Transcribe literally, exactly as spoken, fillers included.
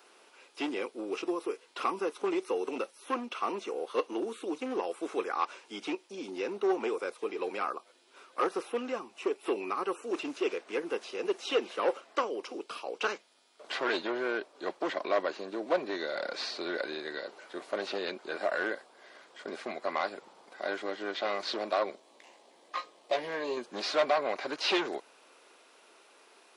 今年五十多岁，常在村里走动的孙长久和卢素英老夫妇俩，已经一年多没有在村里露面了。儿子孙亮却总拿着父亲借给别人的钱的欠条到处讨债。村里就是有不少老百姓就问这个死者的这个就犯罪嫌疑人也是他儿子，说你父母干嘛去了？他就说是上四川打工，但是你四川打工他的亲属。